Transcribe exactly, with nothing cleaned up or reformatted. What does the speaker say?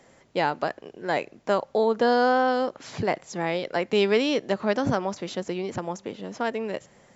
Yeah, but like the older flats right like they really the corridors are more spacious the units are more spacious so I think that's